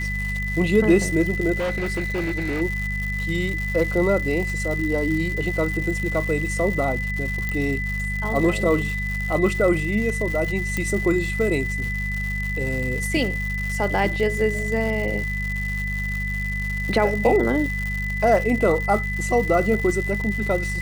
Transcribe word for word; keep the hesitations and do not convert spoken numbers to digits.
Um dia desses mesmo também eu tava conversando com um amigo meu que é canadense, sabe? E aí a gente tava tentando explicar pra ele saudade, né? Porque saudade. a nostalgia, a nostalgia e a saudade em si são coisas diferentes, né? É... Sim, saudade às vezes é de algo bom, né? É, então, a saudade é uma coisa até complicada de se